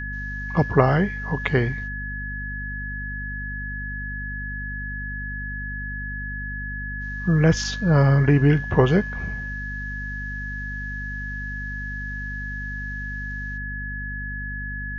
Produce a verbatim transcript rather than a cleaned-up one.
Apply. Okay. Let's uh, rebuild project.